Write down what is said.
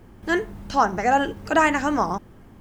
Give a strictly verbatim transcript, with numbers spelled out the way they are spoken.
งั้นถอนไปก็ได้นะคะหมอ